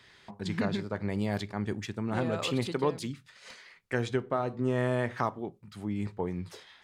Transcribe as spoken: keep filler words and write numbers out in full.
říká, že to tak není a říkám, že už je to mnohem jo, lepší, určitě. Než to bylo dřív. Každopádně chápu tvůj point.